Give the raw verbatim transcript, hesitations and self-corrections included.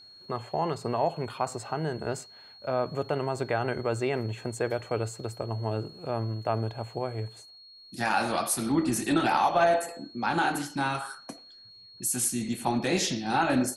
nach vorne ist und auch ein krasses Handeln ist, äh, wird dann immer so gerne übersehen. Und ich finde es sehr wertvoll, dass du das dann nochmal ähm, damit hervorhebst. Ja, also absolut. Diese innere Arbeit, meiner Ansicht nach, ist das die, die Foundation. Ja? Wenn, es,